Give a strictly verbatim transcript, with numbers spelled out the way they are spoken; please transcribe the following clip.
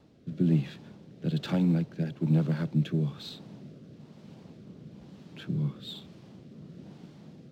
The belief that a time like that would never happen to us. To us.